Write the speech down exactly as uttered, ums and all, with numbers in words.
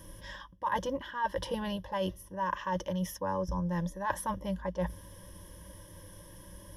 but I didn't have too many plates that had any swirls on them, so that's something I definitely